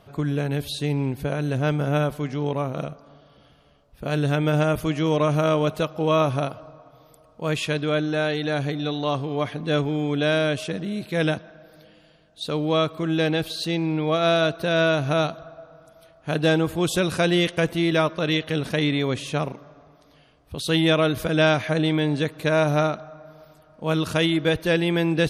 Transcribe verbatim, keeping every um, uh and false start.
كل نفس فألهمها فجورها فألهمها فجورها وتقواها، وأشهد أن لا إله إلا الله وحده لا شريك له، سوى كل نفس وآتاها، هدى نفوس الخليقة إلى طريق الخير والشر، فصير الفلاح لمن زكاها والخيبة لمن